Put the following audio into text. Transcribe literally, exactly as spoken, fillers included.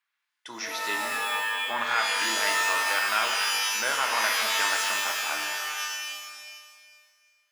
Tout juste élu, Konrad Wilhelm von Wernau meurt avant la confirmation papale.